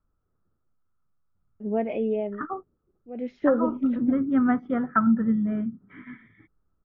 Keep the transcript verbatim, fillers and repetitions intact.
اخبار ايام، اهو. اخبار اهو الشغل. الدنيا ماشية الحمد لله.